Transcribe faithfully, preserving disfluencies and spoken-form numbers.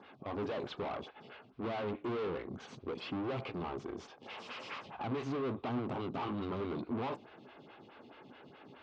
of his ex-wife wearing earrings which he recognises. And this is a bang, bang, bang moment. What?